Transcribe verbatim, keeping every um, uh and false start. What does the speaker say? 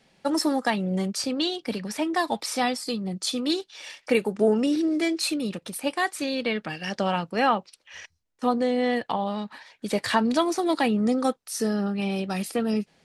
영소가 있는 취미, 그리고 생각 없이 할 수 있는 취미, 그리고 몸이 힘든 취미 이렇게 세 가지를 말하더라고요. 저는 어 이제 감정 소모가 있는 것 중에 말씀을